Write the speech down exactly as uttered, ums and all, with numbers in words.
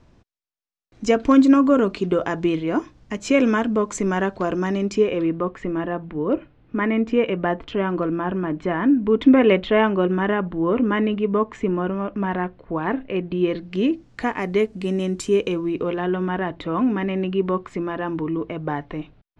Japuonj nogoro kido abiriyo, achiel mar boksi marakwar manentie ewi boksi marabuor manentie e bath triangle mar majan but mbele triangle marabuor manigi boksi moro marakwar e diergi ka adek gi nentie ewi olalo maratong' manenigi boksi marambulu e bathe.